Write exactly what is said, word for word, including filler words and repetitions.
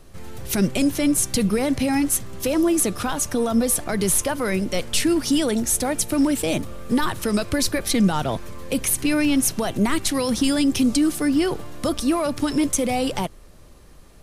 From infants to grandparents, families across Columbus are discovering that true healing starts from within, not from a prescription bottle. Experience what natural healing can do for you. Book your appointment today at